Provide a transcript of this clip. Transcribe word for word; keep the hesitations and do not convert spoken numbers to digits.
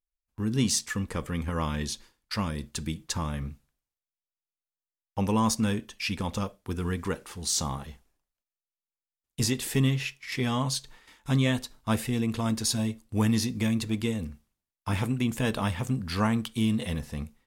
released from covering her eyes, tried to beat time. On the last note she got up with a regretful sigh. "Is it finished?" she asked. "And yet I feel inclined to say, when is it going to begin? I haven't been fed, I haven't drank in anything.